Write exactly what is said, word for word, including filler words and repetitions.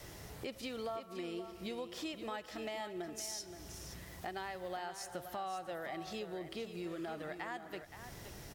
If you love me, you will keep my commandments, and I will ask the Father, and he will give you another advocate